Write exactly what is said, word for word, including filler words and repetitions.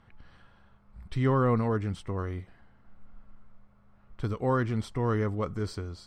to your own origin story, to the origin story of what this is.